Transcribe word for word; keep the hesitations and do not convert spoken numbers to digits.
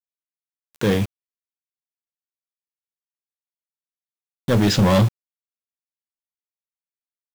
对，要比什么？